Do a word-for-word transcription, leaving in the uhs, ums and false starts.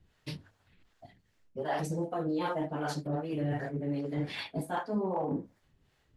di dare questa compagnia per farla sopravvivere praticamente. È stato